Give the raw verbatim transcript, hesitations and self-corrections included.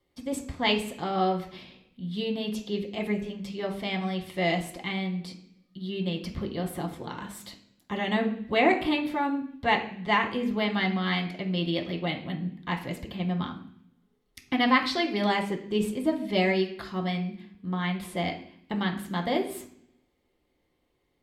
to this place of you need to give everything to your family first and you need to put yourself last. I don't know where it came from, but that is where my mind immediately went when I first became a mum. And I've actually realized that this is a very common mindset amongst mothers.